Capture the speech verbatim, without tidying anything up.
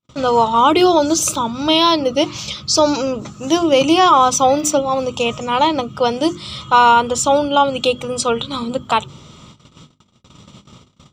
அந்த ஆடியோ வந்து செம்மையாக இருந்தது. ஸோ இது வெளியே சவுண்ட்ஸ் எல்லாம் வந்து கேட்டனால எனக்கு வந்து அந்த சவுண்ட்லாம் வந்து கேட்குதுன்னு சொல்லிட்டு நான் வந்து கட்